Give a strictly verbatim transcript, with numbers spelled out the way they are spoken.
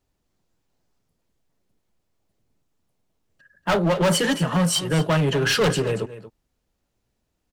哎，我我其实挺好奇的，关于这个设计类的。